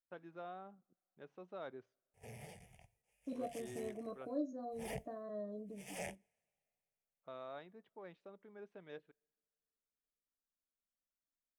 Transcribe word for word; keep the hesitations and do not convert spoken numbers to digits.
especializar nessas áreas. Você já pensou em alguma pra... coisa ou ainda tá em dúvida? Ah, ainda, tipo, a gente tá no primeiro semestre.